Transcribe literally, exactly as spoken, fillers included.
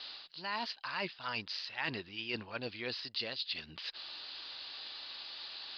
last I find sanity in one of your suggestions.